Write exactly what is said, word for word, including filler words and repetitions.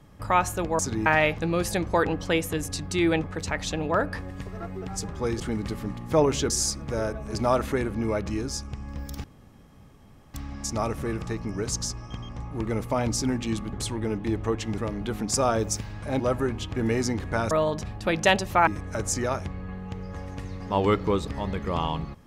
across the world by the most important places to do in protection work. It's a place between the different fellowships that is not afraid of new ideas. It's not afraid of taking risks. We're going to find synergies, but we're going to be approaching from different sides and leverage the amazing capacity world to identify at C I. My work was on the ground.